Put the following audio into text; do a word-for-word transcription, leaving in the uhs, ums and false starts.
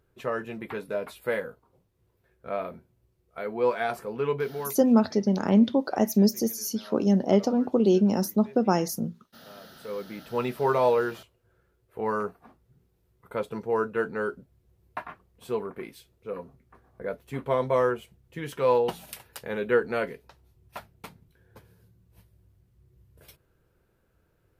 Kristin machte den Eindruck, als müsste sie sich vor ihren älteren Kollegen erst noch beweisen. So it'd be twenty-four dollars for a custom poured dirt nerd silver piece. So I got the two palm bars, two skulls, and a dirt nugget.